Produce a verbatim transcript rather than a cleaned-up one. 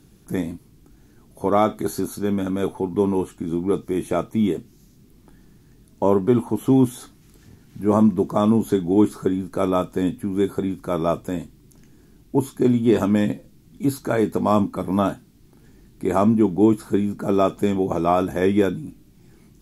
हैं। खुराक के सिलसिले में हमें खुर्दोनोश की ज़रूरत पेश आती है और बिलखुसूस जो हम दुकानों से गोश्त खरीद कर लाते हैं, चूज़े खरीद कर लाते हैं, उसके लिए हमें इसका एहतमाम करना है कि हम जो गोश्त खरीद कर लाते हैं वो हलाल है या नहीं।